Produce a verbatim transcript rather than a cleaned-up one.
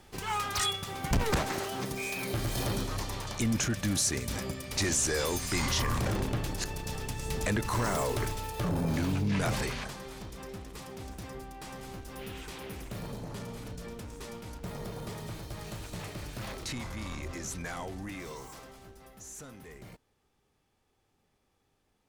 Introducing Gisele Bündchen. And a crowd who knew nothing. T V is now real. Sunday.